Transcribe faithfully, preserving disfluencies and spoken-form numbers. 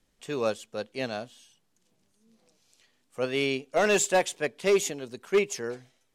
to us, but in us. For the earnest expectation of the creature